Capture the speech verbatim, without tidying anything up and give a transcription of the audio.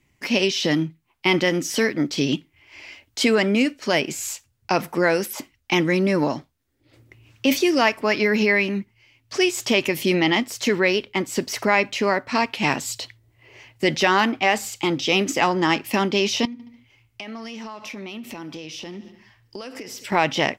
and uncertainty to a new place of growth and renewal. If you like what you're hearing, please take a few minutes to rate and subscribe to our podcast. The John S. and James L. Knight Foundation, Emily Hall Tremaine Foundation, Locust Project,